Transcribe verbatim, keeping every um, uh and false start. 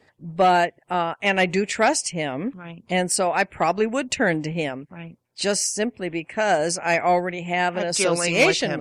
but, uh, and I do trust him. Right. And so I probably would turn to him. Right. Just simply because I already have an association